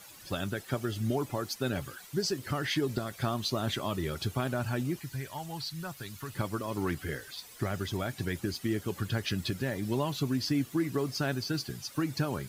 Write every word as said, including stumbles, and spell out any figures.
Plan that covers more parts than ever. Visit carshield.com slash audio to find out how you can pay almost nothing for covered auto repairs. Drivers who activate this vehicle protection today will also receive free roadside assistance, free towing,